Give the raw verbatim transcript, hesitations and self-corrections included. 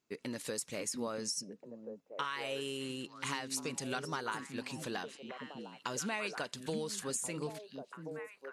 in the first place was I have spent a lot of my life looking for love. I was married, got divorced, was single